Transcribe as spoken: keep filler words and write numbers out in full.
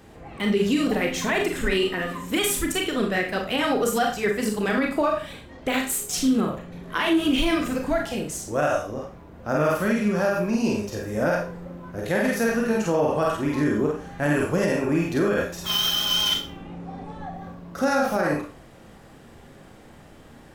And the you that I tried to create out of this reticulum backup and what was left of your physical memory core, that's T-Mode. I need him for the court case. Well, I'm afraid you have me, Tithia. I can't exactly control what we do and when we do it. Clarifying